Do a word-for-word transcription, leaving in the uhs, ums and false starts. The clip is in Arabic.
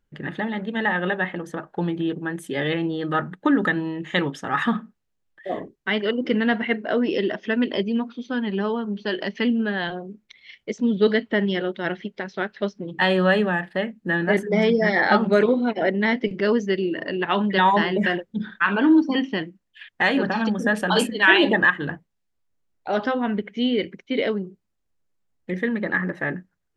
لكن الافلام القديمه لا اغلبها حلو، سواء كوميدي رومانسي اغاني ضرب، كله كان حلو بصراحه. اه، عايز اقول لك ان انا بحب قوي الافلام القديمه، خصوصا اللي هو مسل... فيلم آه، اسمه الزوجه التانية، لو تعرفيه، بتاع سعاد حسني. ايوه ايوه عارفاه، ده من احسن اللي هي المسلسلات طبعا. اجبروها انها تتجوز ال- العمده بتاع العمده. البلد. عملوا مسلسل. ايوه لو اتعمل تفتكر مسلسل بس ايتن الفيلم كان عام. احلى. اه طبعا، بكتير بكتير قوي. الفيلم كان احلى فعلا.